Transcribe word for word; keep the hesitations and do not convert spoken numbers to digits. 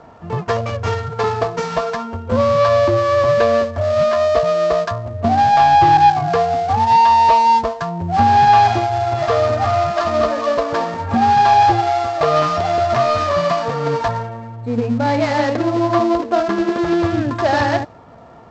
చిన్మయ రూపం